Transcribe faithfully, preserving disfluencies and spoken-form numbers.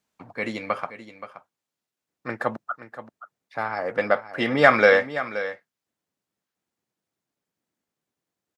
เคยได้ยินป่ะครับเคยได้ยินป่ะครับมันขบวนมันขบวนใช่เป็นแบบพรีเมียมเลยพรีเมียมเลย